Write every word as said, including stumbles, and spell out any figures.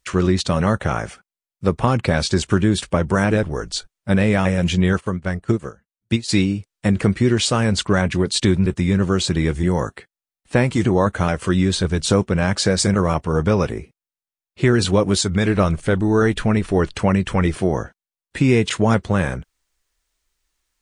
Released on Archive. The podcast is produced by Brad Edwards, an A I engineer from Vancouver, B C, and computer science graduate student at the University of York. Thank you to Archive for use of its open access interoperability. Here is what was submitted on February twenty-fourth, twenty twenty-four. P H Y Plan.